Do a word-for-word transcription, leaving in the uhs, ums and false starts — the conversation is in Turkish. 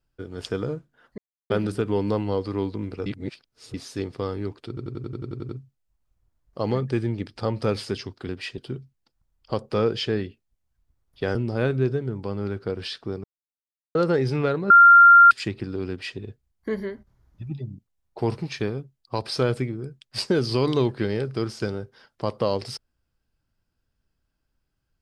mesela. Hı Ben de hı. tabii ondan mağdur oldum biraz. Hiç isteğim falan yoktu. Hı Ama hı. dediğim gibi tam tersi de çok güzel bir şeydi. Hatta şey, yani hayal bile edemiyorum bana öyle karıştıklarını. Zaten izin vermez hiçbir şekilde öyle bir şeye. Hı hı. Ne bileyim. Korkunç ya. Hapis hayatı gibi. Zorla okuyorsun ya dört sene. Hatta altı sene.